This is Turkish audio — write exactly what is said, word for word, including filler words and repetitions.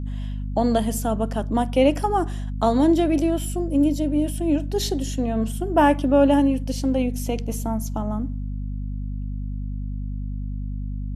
Onu da hesaba katmak gerek ama Almanca biliyorsun, İngilizce biliyorsun, yurt dışı düşünüyor musun? Belki böyle hani yurt dışında yüksek lisans falan.